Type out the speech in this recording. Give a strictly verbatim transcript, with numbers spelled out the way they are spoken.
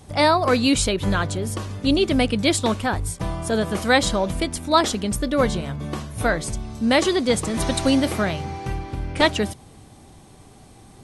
L or U-shaped notches, you need to make additional cuts so that the threshold fits flush against the door jamb. First, measure the distance between the frame. Cut your